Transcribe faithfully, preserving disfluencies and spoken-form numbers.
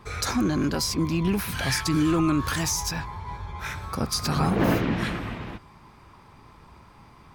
Tonnen, dass ihm die Luft aus den Lungen presste. Kurz darauf